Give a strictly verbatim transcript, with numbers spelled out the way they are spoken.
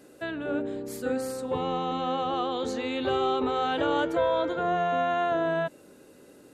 Ce soir, j'ai l'âme à la tendresse.